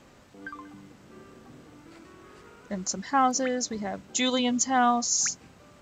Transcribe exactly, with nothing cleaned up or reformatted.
And some houses. We have Julian's house.